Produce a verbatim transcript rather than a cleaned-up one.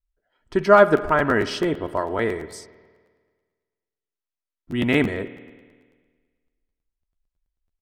to drive the primary shape of our waves. Rename it